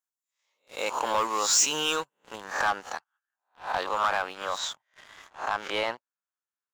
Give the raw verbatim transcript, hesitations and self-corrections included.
eh, como el Rocinio, me encanta, algo maravilloso. También